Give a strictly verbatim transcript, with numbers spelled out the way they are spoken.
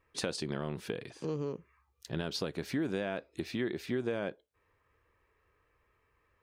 testing their own faith. Mm-hmm. And I was like, if you're that, if you're, if you're that